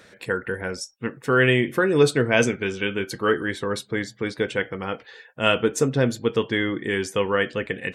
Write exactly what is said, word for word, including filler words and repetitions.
character has, for any for any listener who hasn't visited, it's a great resource. Please please go check them out. Uh, but sometimes what they'll do is they'll write like an